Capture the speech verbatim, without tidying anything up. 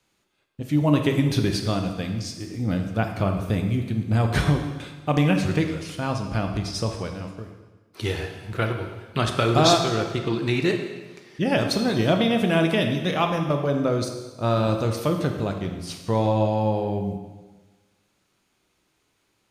If you want to get into this kind of things, you know, that kind of thing, you can now go... I mean, that's ridiculous. one thousand pound piece of software now free. Yeah, incredible. Nice bonus uh, for uh, people that need it. Yeah, absolutely. I mean, every now and again, I remember when those uh, those photo plugins from